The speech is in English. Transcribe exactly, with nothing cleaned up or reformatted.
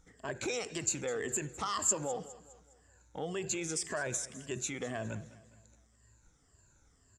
I can't get you there. It's impossible. Only Jesus Christ can get you to heaven.